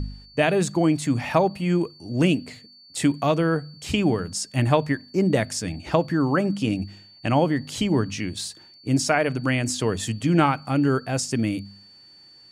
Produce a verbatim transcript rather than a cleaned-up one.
That is going to help you link to other keywords and help your indexing, help your ranking, and all of your keyword juice inside of the brand story. So do not underestimate